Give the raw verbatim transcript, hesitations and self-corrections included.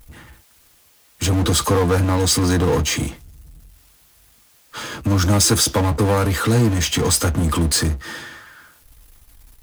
že mu to skoro vehnalo slzy do očí. Možná se vzpamatoval rychleji než ti ostatní kluci.